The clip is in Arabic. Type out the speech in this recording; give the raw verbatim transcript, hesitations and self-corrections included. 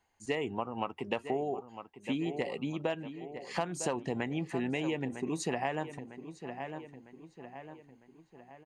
ازاي؟ الماني ماركت ده فوق في تقريبا خمسة وثمانين في المية من فلوس العالم في فلوس العالم في فلوس العالم في فلوس العالم